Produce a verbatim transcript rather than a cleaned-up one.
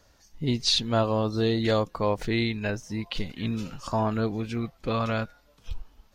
هیچ مغازه یا کافه ای نزدیک این خانه وجود دارد؟